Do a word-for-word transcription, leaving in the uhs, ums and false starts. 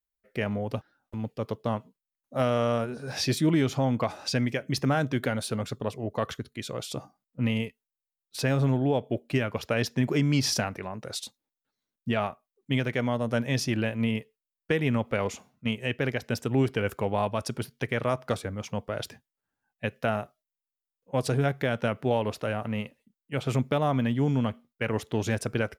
kaikkea muuta. Mutta tota, äh, siis Julius Honka, se mikä, mistä mä en tykännyt sen, onko se pelasi U kaksikymmentä-kisoissa, niin se ei osannut luopua kiekosta, ei, sitten, niin kuin, ei missään tilanteessa. Ja minkä takia mä otan tämän esille, niin pelinopeus, niin ei pelkästään sitten luistelet kovaa, vaan että sä pystyt tekemään ratkaisuja myös nopeasti. Että oot sä hyökkääjä tai puolustaja, niin jos se sun pelaaminen junnuna perustuu siihen, että sä pidät